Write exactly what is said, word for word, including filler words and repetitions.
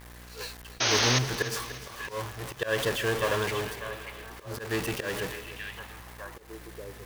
Vos goûts, peut-être, parfois, été caricaturés par la majorité. Vous avez été caricaturé.